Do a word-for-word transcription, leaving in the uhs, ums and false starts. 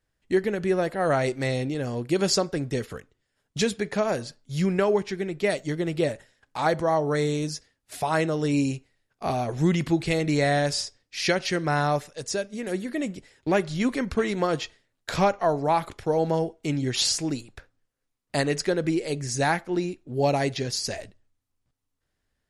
you're going to be like, all right, man, you know, give us something different. Just because you know what you're going to get. You're going to get eyebrow raise, finally, uh, Rudy Poo Candy ass, shut your mouth, et cetera. You know, you're going to, like, you can pretty much cut a Rock promo in your sleep. And it's going to be exactly what I just said.